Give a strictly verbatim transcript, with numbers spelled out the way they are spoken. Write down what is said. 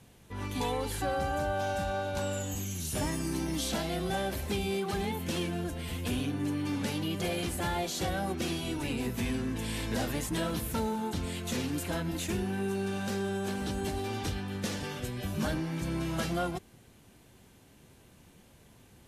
Sunshine, love be with you. In rainy days I shall be with you. Love is no fool, dreams come true. 問問我